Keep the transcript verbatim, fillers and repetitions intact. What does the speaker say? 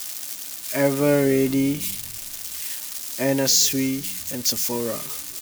Eveready, Anna Sui and Sephora.